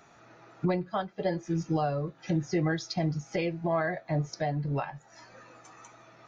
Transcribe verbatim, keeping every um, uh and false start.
When confidence is low, consumers tend to save more and spend less.